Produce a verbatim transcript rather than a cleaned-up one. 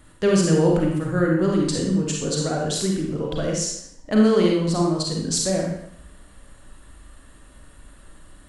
There was no opening for her in Willington, which was a rather sleepy little place, and Lillian was almost in despair.